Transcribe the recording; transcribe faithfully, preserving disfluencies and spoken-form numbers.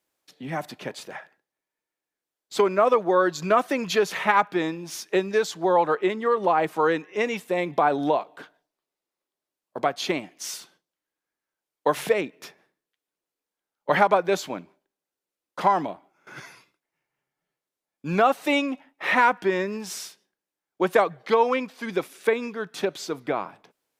You have to catch that. So in other words, nothing just happens in this world or in your life or in anything by luck or by chance or fate. Or how about this one? Karma. Nothing happens without going through the fingertips of God.